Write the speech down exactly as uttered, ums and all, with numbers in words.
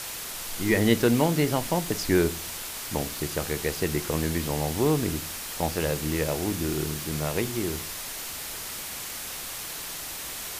Il y a eu un étonnement des enfants parce que, bon, c'est sûr que cassette des cornemuses, on en voit, mais je pense à la vieille roue de, de Marie. Euh,